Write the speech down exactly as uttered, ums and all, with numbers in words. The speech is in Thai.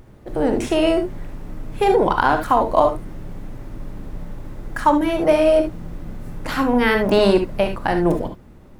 เหมือนที่ที่หนูว่าเขาก็เขาไม่ได้ทำงานดีไปกว่าหนู